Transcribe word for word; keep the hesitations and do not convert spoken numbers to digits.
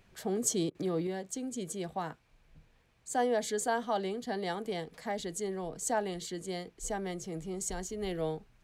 重启纽约经济计划。三月十三号凌晨两点开始进入夏令时间，下面请听详细内容。